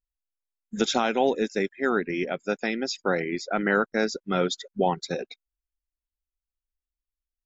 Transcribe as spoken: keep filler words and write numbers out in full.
The title is a parody of the famous phrase America's Most Wanted.